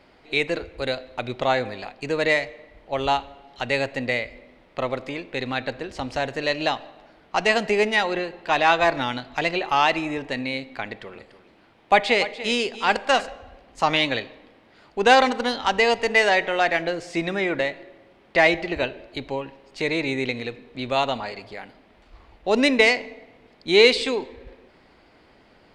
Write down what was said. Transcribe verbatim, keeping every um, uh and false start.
എതിർ ഒരു അഭിപ്രായവുമില്ല. ഇതുവരെ ഉള്ള അദ്ദേഹത്തിൻ്റെ പ്രവൃത്തിയിൽ, പെരുമാറ്റത്തിൽ, സംസാരത്തിലെല്ലാം അദ്ദേഹം തികഞ്ഞ ഒരു കലാകാരനാണ്, അല്ലെങ്കിൽ ആ രീതിയിൽ തന്നെ കണ്ടിട്ടുള്ളത്. പക്ഷേ ഈ അടുത്ത സമയങ്ങളിൽ ഉദാഹരണത്തിന് അദ്ദേഹത്തിൻ്റേതായിട്ടുള്ള രണ്ട് സിനിമയുടെ ടൈറ്റിലുകൾ ഇപ്പോൾ ചെറിയ രീതിയിലെങ്കിലും വിവാദമായിരിക്കുകയാണ്. ഒന്നിൻ്റെ യേശു